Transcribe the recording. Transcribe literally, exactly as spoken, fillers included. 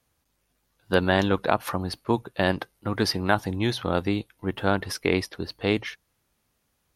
The man looked up from his book and, noticing nothing newsworthy, returned his gaze to his page.